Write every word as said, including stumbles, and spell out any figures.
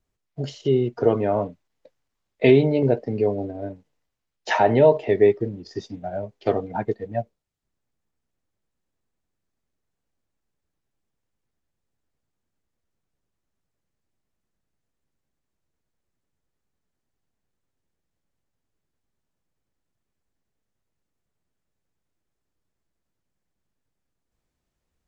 혹시 그러면 A님 같은 경우는 자녀 계획은 있으신가요? 결혼을 하게 되면?